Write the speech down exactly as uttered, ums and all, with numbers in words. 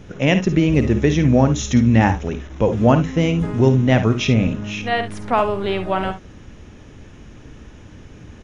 and to being a Division one student athlete. But one thing will never change. That's probably one of